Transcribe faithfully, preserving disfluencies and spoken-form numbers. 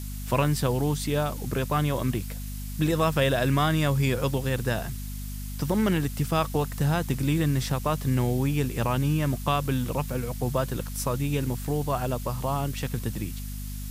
فرنسا وروسيا وبريطانيا وأمريكا، بالإضافة إلى ألمانيا وهي عضو غير دائم. تضمن الاتفاق وقتها تقليل النشاطات النووية الإيرانية مقابل رفع العقوبات الاقتصادية المفروضة على طهران بشكل تدريجي.